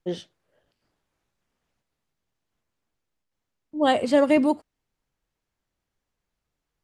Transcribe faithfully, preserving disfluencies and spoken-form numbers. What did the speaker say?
Je- Ouais, j'aimerais beaucoup.